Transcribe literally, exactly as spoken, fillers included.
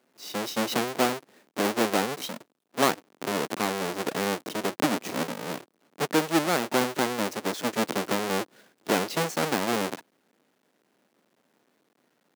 息息相关的一个软体 Line 也有踏入这个 N F T 的布局里面。那根据 Line 官方的这个数据提供呢，两千三百万的